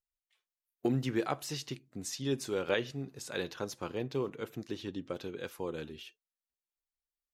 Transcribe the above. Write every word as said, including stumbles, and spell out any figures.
Um die beabsichtigten Ziele zu erreichen, ist eine transparente und öffentliche Debatte erforderlich.